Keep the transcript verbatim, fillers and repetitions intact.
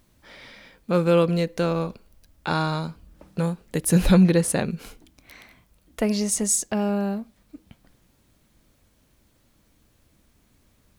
Bavilo mě to a no, teď jsem tam, kde jsem. Takže ses... Uh...